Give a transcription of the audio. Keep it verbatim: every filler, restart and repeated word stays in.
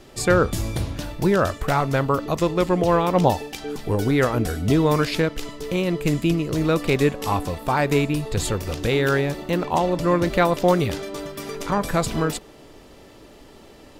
serve. We are a proud member of the Livermore Auto Mall, where we are under new ownership and conveniently located off of five eighty to serve the Bay Area and all of Northern California. Our customers